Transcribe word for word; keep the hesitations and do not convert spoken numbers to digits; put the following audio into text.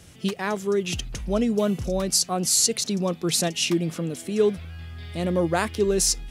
He averaged twenty-one points on sixty-one percent shooting from the field, and a miraculous